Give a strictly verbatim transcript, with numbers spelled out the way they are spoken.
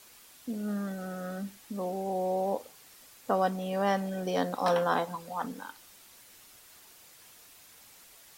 อืมรู้แต่วันนี้แว่นเรียนออนไลน์ทั้งวันอะ